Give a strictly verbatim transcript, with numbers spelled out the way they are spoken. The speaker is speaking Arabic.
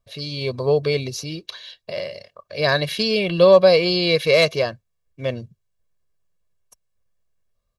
في برو بي ال سي. آه، يعني في اللي هو بقى ايه فئات يعني منه.